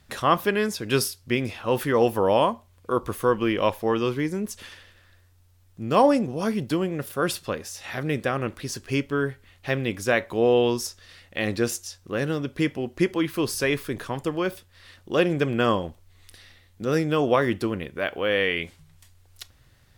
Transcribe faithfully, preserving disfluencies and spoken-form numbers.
confidence or just being healthier overall, or preferably all four of those reasons, knowing what you're doing in the first place, having it down on a piece of paper, having the exact goals, and just letting other people, people you feel safe and comfortable with, letting them know. Letting them know why you're doing it. That way,